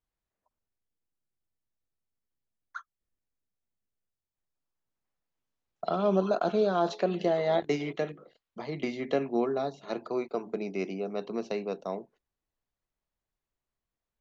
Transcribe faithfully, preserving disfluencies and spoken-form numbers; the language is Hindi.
हाँ मतलब अरे आजकल क्या है यार, डिजिटल, भाई डिजिटल गोल्ड आज हर कोई कंपनी दे रही है, मैं तुम्हें सही बताऊं।